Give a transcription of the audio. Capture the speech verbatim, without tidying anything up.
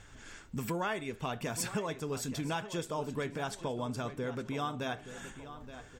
the variety of podcasts I like to listen to, not just all the great basketball ones out there, but beyond that,